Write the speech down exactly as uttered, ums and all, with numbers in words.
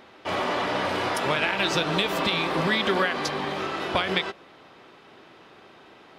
Well, that is a nifty redirect by Mc.